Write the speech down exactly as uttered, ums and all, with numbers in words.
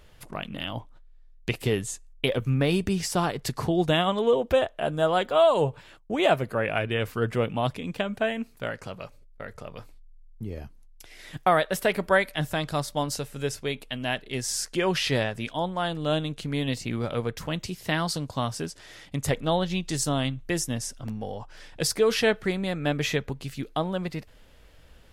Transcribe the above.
right now, because it maybe started to cool down a little bit, and they're like, oh, we have a great idea for a joint marketing campaign. Very clever. Very clever. Yeah. All right, let's take a break and thank our sponsor for this week, and that is Skillshare, the online learning community with over twenty thousand classes in technology, design, business, and more. A Skillshare premium membership will give you unlimited